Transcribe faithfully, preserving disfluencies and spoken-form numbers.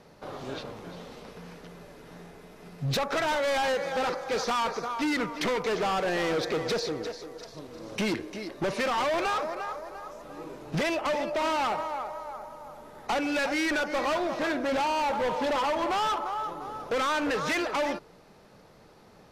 जकड़ा गया एक दरख्त के साथ, तीर ठोके जा रहे हैं उसके जिस्म कील। वो फिरऔन दिल अवतार अल्लज़ीना तग़ौ फिल बिलाद, वो फिरऔन कुरान ने जिल अवतार